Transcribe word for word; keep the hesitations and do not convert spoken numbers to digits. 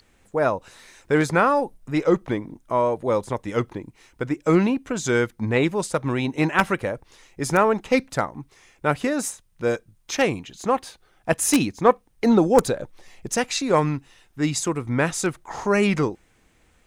Well, there is now the opening of, well, it's not the opening, but the only preserved naval submarine in Africa is now in Cape Town. Now, here's the change. It's not at sea. It's not in the water. It's actually on the sort of massive cradle